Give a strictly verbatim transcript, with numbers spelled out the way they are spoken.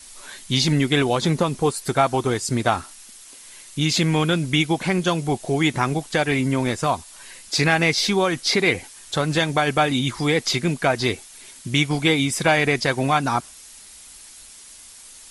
이십육일 워싱턴 포스트가 보도했습니다. 이 신문은 미국 행정부 고위 당국자를 인용해서 지난해 시월 칠일 전쟁 발발 이후에 지금까지 미국에 이스라엘에 제공한 앞